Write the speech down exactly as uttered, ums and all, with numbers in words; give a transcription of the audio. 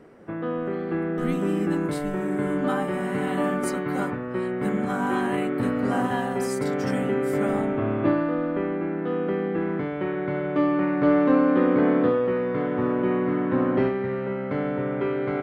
Breathe into my hands, so cup them like a glass to drink from.